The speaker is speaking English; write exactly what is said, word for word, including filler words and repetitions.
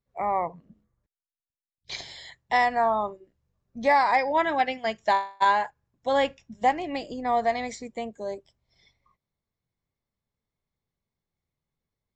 Um, and um, yeah, I want a wedding like that. But like then it may, you know, then it makes me think like,